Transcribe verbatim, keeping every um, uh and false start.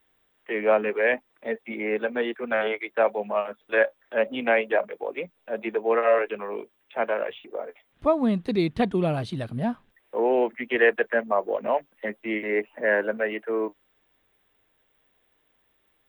တွေကလည်းပဲ N C A လက်မှတ်ရေးထိုးနိုင်ရေးကိစ္စပေါ်မှာဆက်ညှိနှိုင်းကြမယ်ပေါ့လေဒီသဘောထားတော့ကျွန်တော်တို့ချထားတာရှိပါတယ်ဖွဲ့ဝင်တစ်တွေထပ်တိုးလာတာရှိလားခင်ဗျာဟိုပြီးခဲ့တဲ့တက်တက်မှာပေါ့နော် N C A လက်မှတ်ရေးထိုး